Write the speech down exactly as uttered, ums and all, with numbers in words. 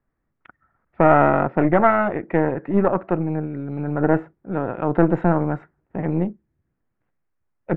ف... فالجامعة ك- تقيلة أكتر من ال- من المدرسة، ل- أو تالتة ثانوي مثلا، فاهمني؟